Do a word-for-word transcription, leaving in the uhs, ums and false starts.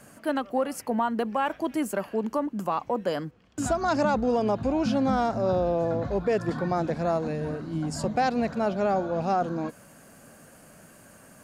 на користь команди «Беркут» із рахунком два один. Сама гра була напружена, обидві команди грали, і суперник наш грав гарно.